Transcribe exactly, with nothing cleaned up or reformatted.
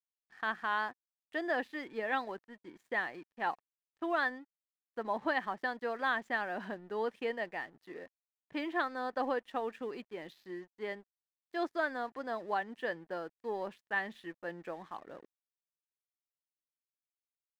哈哈，真的是也让我自己吓一跳，突然怎么会好像就落下了很多天的感觉。平常呢都会抽出一点时间，就算呢不能完整的做三十分钟好了，